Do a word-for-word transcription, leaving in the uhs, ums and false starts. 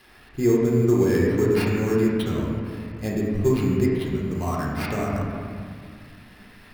He opened the way for the sonority of tone and imposing diction of the modern style.